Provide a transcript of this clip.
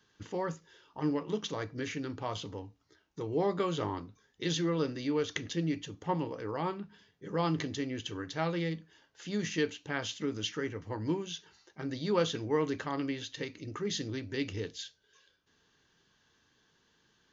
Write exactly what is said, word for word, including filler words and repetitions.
Fourth, on what looks like mission impossible. The war goes on. Israel and the U S continue to pummel Iran. Iran continues to retaliate. Few ships pass through the Strait of Hormuz, and the U S and world economies take increasingly big hits.